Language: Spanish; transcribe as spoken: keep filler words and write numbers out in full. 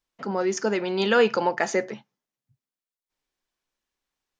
como disco de vinilo y como casete.